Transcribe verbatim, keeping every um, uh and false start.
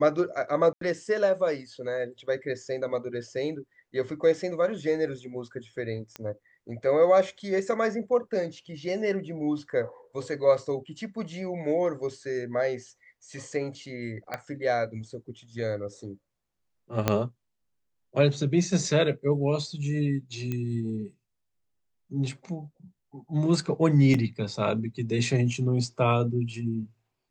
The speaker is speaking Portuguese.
amadurecer leva a isso, né? A gente vai crescendo, amadurecendo, e eu fui conhecendo vários gêneros de música diferentes, né? Então eu acho que esse é o mais importante, que gênero de música você gosta, ou que tipo de humor você mais se sente afiliado no seu cotidiano, assim. Aham. Olha, pra ser bem sincero, eu gosto de, de, tipo, música onírica, sabe? Que deixa a gente num estado de